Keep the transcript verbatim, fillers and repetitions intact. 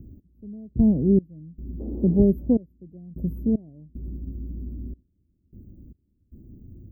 For no apparent reason, the boy's horse began to slow.